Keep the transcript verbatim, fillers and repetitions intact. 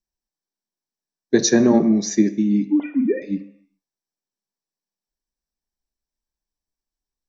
به چه نوع موسیقی گوش می‌دهی؟